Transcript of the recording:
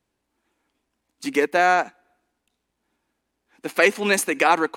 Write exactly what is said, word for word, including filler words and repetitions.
Do you get that? The faithfulness that God requires